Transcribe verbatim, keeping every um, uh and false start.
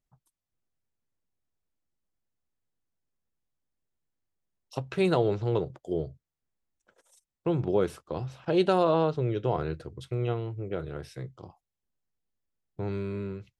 카페인 나오면 상관없고. 그럼 뭐가 있을까? 사이다 종류도 아닐 테고, 청량한 게 아니라 했으니까. 음,